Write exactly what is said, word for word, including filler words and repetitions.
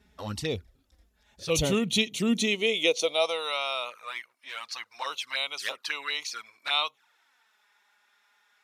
That one too. So Turn- True T- True T V gets another uh, like you know it's like March Madness yep. for two weeks, and now